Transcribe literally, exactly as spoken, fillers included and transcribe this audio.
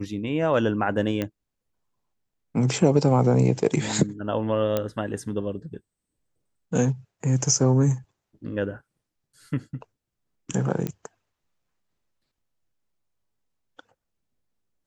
الهيدروجينية ولا المعدنية؟ مفيش رابطة معدنية تقريبا. مم، أنا أول مرة أسمع الاسم ده برضه كده. أيوة، هي تساهمية. جدع. عيب عليك.